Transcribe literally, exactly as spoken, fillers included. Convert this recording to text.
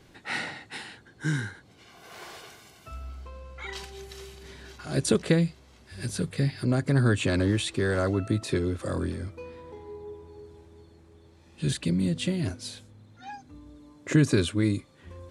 It's okay. It's okay. I'm not going to hurt you. I know you're scared. I would be too if I were you. Just give me a chance. Truth is, we